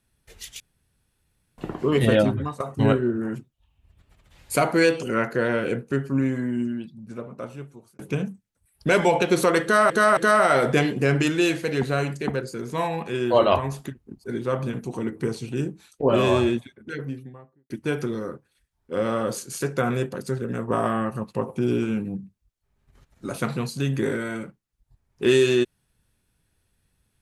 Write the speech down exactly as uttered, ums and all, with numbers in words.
Oui, Et, euh, effectivement, ça ouais. peut, ça peut être euh, un peu plus désavantageux pour certains. Mais bon, quel que soit le cas, cas, cas Dem- Dembélé fait déjà une très belle saison et je Voilà. pense que c'est déjà bien pour le P S G. Ouais, ouais. Et j'espère vivement que peut-être euh, euh, cette année, Paris Saint-Germain va remporter la Champions League. euh, et